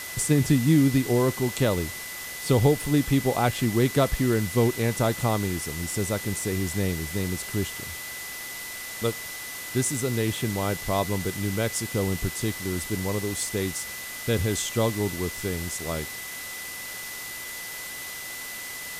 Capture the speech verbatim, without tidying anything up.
listening to you, the Oracle Kelly. So hopefully people actually wake up here and vote anti-communism. He says I can say his name. His name is Christian. Look, this is a nationwide problem, but New Mexico in particular has been one of those states that has struggled with things like